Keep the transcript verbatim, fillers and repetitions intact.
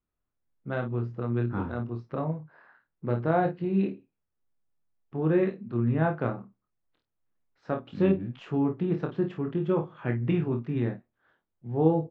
मैं पूछता हूँ, बिल्कुल हाँ। मैं पूछता हूँ। बता कि पूरे दुनिया का सबसे हम्म। छोटी सबसे छोटी जो हड्डी होती है वो